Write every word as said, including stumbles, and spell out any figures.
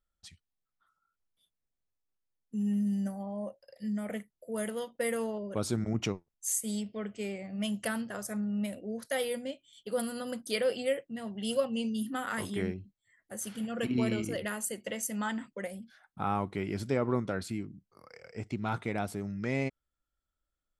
No, no recuerdo, pero Fue hace mucho. sí, porque me encanta, o sea, me gusta irme y cuando no me quiero ir, me obligo a mí misma a irme. Ok. Así que no recuerdo, o sea, Y, era hace tres semanas por ahí. ah, ok, eso te iba a preguntar, si estimás que era hace un mes.